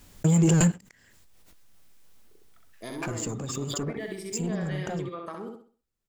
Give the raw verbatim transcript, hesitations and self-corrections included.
yang di LAN. Emang harus coba sih, coba. Di sini nggak ada yang jual tahu.